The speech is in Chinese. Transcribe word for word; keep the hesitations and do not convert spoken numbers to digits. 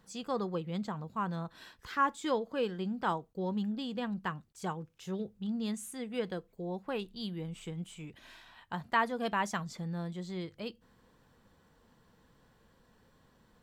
机构的委员长的话呢，他就会领导国民力量党角逐明年四月的国会议员选举啊，大家就可以把它想成呢，就是哎。